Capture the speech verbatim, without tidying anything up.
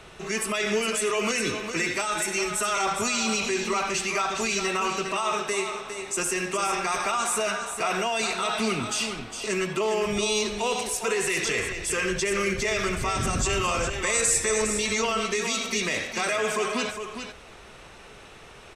Câți mai mulți români plecați din țara pâinii pentru a câștiga pâine în altă parte, să se întoarcă acasă, ca noi atunci, în două mii optsprezece, să îngenunchem în fața celor peste un milion de victime care au făcut